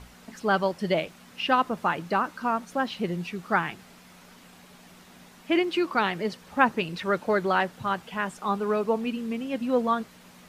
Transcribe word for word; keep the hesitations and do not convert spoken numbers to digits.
Next level today. Shopify.com slash Hidden True Crime. Hidden True Crime is prepping to record live podcasts on the road while meeting many of you along